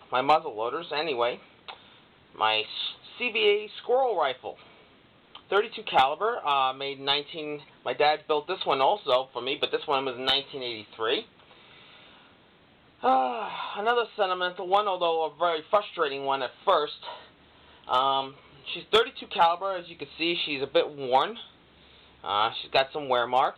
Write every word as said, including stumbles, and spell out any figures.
my muzzle loaders anyway. My C B A Squirrel Rifle, thirty-two caliber, uh, made in nineteen. My dad built this one also for me, but this one was in nineteen eighty-three. Uh, another sentimental one, although a very frustrating one at first. Um, she's thirty-two caliber, as you can see. She's a bit worn. Uh, she's got some wear marks.